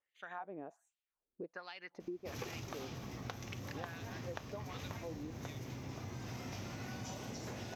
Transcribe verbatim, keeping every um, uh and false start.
for having us. We're delighted to be here. Thank you. Yeah, it's so wonderful.